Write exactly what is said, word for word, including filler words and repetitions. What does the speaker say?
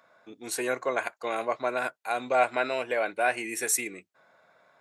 Un un señor con las con ambas manos ambas manos levantadas y dice cine.